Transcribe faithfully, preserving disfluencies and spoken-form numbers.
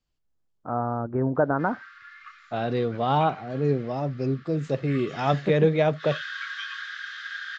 आ, गेहूं का दाना। अरे वाह, अरे वाह, बिल्कुल सही। आप कह रहे हो कि आप क...